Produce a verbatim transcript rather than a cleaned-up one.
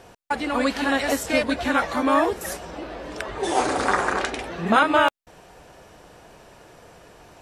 And we cannot escape, we cannot come out. Mama.